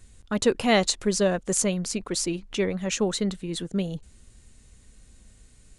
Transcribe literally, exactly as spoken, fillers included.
I took care to preserve the same secrecy during her short interviews with me.